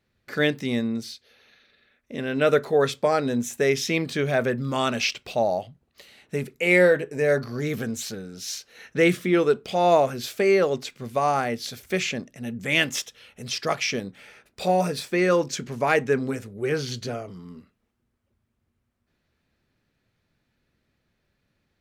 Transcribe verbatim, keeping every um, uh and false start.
Corinthians, in another correspondence, they seem to have admonished Paul. They've aired their grievances. They feel that Paul has failed to provide sufficient and advanced instruction. Paul has failed to provide them with wisdom.